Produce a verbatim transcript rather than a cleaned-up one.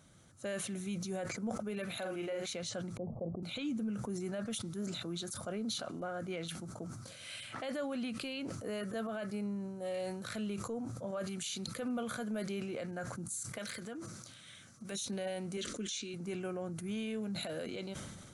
ففي الفيديوهات المقبله بحول الله داكشي عشرني كنقدر نحيد من الكوزينه باش ندوز لحويجات اخرين ان شاء الله غادي يعجبكم. هذا هو اللي كاين. دابا غادي نخليكم وغادي نمشي نكمل الخدمه ديالي لان كنت كنخدم باش ندير كلشي ندير لو لوندوي ونح... يعني